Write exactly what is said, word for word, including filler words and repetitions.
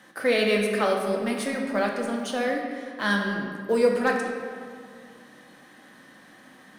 creative, colourful. Make sure your product is on show, um, or your product